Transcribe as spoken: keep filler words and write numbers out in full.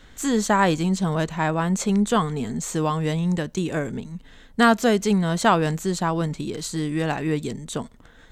自杀已经成为台湾青壮年死亡原因的第二名。那最近呢，校园自杀问题也是越来越严重。